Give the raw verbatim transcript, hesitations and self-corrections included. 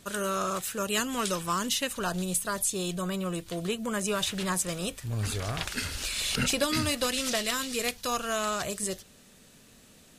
Florian Moldovan, șeful administrației domeniului public. Bună ziua și bine ați venit! Bună ziua! Și domnului Dorin Belean, director executiv